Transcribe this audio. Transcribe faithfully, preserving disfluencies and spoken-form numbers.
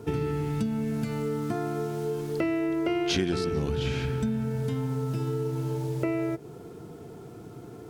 через ночь.